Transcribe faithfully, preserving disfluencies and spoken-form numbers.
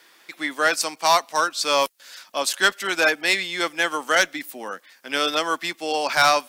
We've read some parts of, of Scripture that maybe you have never read before. I know a number of people have